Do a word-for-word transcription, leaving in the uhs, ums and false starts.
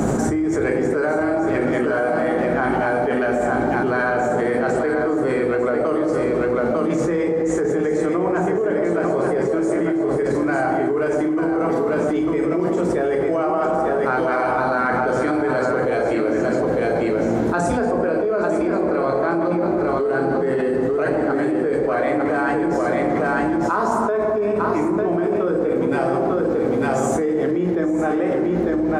Sí, se registrarán en, en, la, en, en, en las, en las eh, aspectos de regulatorios, eh, regulatorios. Y se, se seleccionó una figura que es la asociación civil, que es una figura sin número, y que mucho se adecuaba, se adecuaba a, la, a la actuación de las cooperativas. De las cooperativas. Así las cooperativas han ido trabajando durante prácticamente cuarenta años, cuarenta años, hasta que hasta en un momento determinado, determinado se emite una ley, emite una